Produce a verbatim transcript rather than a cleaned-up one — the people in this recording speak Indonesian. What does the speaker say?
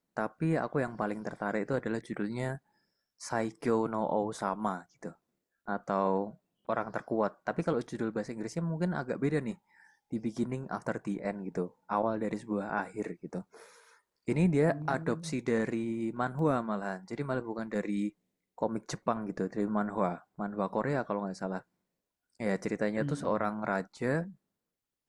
Tapi aku yang paling tertarik itu adalah judulnya Saikyo no Osama gitu. Atau orang terkuat. Tapi kalau judul bahasa Inggrisnya mungkin agak beda nih. The Beginning After the End gitu. Awal dari sebuah akhir gitu. Ini dia adopsi dari manhwa malahan. Jadi malah bukan dari komik Jepang gitu, dari manhwa. Manhwa Korea kalau nggak salah. Ya ceritanya tuh Hmm. seorang raja